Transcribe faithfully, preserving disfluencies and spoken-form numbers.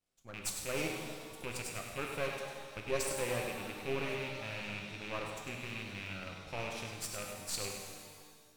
when it's played. Of course, it's not perfect, but yesterday I did the recording and did a lot of tweaking and uh, polishing and stuff, and so